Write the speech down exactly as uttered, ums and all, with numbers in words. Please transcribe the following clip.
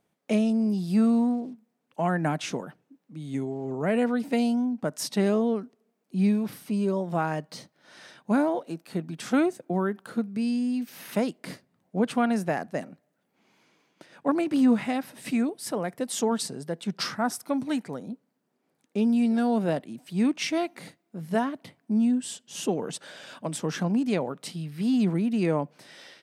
and you are not sure. You read everything, but still you feel that, well, it could be truth or it could be fake. Which one is that then? Or maybe you have a few selected sources that you trust completely, and you know that if you check that news source on social media or T V, radio,